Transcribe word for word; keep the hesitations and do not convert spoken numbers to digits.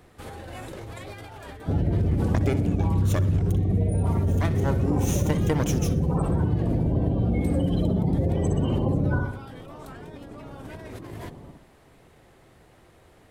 Og den duer. Sådan. Frem for at bruge femogtyve tusind.